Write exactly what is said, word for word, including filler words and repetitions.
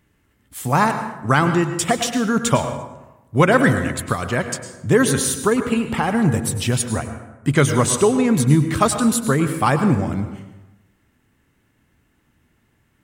Flat, rounded, textured, or tall. Whatever your next project, there's a spray paint pattern that's just right. Because Rust-Oleum's new Custom Spray five in one